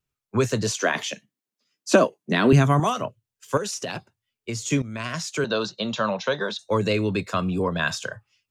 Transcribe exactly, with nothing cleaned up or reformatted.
with a distraction. So now we have our model. First step is to master those internal triggers, or they will become your master.